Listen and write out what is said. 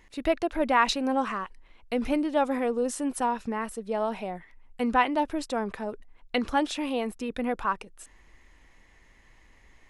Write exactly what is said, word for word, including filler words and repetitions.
She picked up her dashing little hat and pinned it over her loose and soft mass of yellow hair, and buttoned up her storm coat and plunged her hands deep in her pockets.